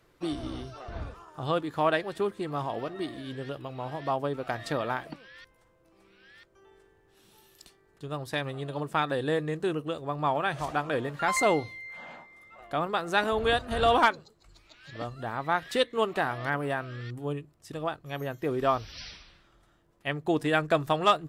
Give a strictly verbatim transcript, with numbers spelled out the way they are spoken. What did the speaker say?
bị hơi bị khó đánh một chút khi mà họ vẫn bị lực lượng bằng máu họ bao vây và cản trở lại. Chúng ta cùng xem này, như là có một pha đẩy lên đến từ lực lượng bằng máu này, họ đang đẩy lên khá sâu. Cảm ơn bạn Giang Hữu Nguyễn, hello bạn. Vâng, đá vác chết luôn cả Ngamian. Xin lỗi các bạn, Ngamian tiểu y đòn. Em cụt thì đang cầm phóng lợn